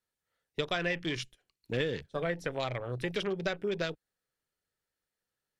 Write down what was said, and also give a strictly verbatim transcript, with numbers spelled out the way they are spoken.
Jokainen ei pysty. Ei. Se on itse varma. Mutta sitten jos minun pitää pyytää